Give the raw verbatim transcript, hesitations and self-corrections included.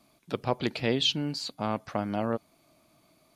The publications are primarily